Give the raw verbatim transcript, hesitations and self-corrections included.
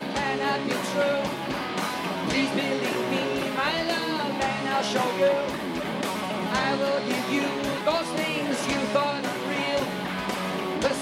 Can that be true? Please believe me, my love, and I'll show you. I will give you those things you thought